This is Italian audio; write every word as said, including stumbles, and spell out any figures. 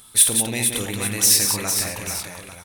questo momento rimanesse con la terra.